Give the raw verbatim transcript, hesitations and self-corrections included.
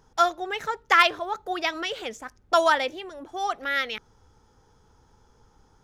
เออกูไม่เข้าใจเพราะว่ากูยังไม่เห็นสักตัวเลยที่มึงพูดมาเนี่ย